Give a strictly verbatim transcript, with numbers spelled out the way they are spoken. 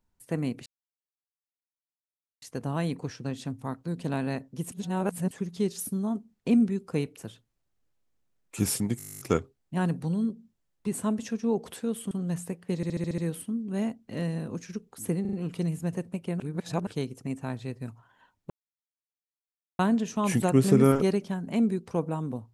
istemeyip işte daha iyi koşullar için farklı ülkelere gitmiş. Evet, Türkiye açısından en büyük kayıptır. Kesinlikle. Yani bunun bir sen bir çocuğu okutuyorsun, meslek veriyorsun ve e, o çocuk senin ülkene hizmet etmek yerine bir başka ülkeye gitmeyi tercih ediyor. Bence şu an Çünkü düzeltmemiz mesela gereken en büyük problem bu.